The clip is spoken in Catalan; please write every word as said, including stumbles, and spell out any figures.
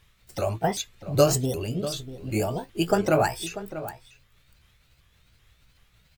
trompes, dos violins, viola i contrabaix.